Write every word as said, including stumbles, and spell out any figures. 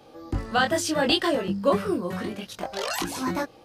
私は理科よりごふん遅れてきた。わた